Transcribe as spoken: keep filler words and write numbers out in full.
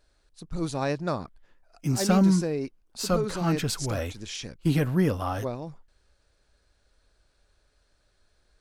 Suppose I had not. In I some mean to say, subconscious way, he had realized... Well...